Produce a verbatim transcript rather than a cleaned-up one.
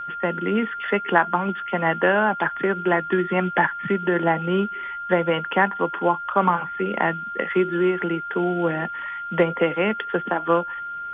stabilise, ce qui fait que la Banque du Canada, à partir de la deuxième partie de l'année vingt vingt-quatre, va pouvoir commencer à réduire les taux euh, d'intérêt. Puis ça, ça va